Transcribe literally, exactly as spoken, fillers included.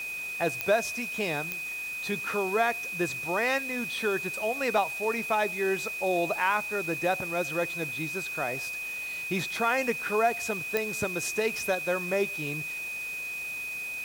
as best he can to correct this brand new church. It's only about forty-five years old after the death and resurrection of Jesus Christ. He's trying to correct some things, some mistakes that they're making.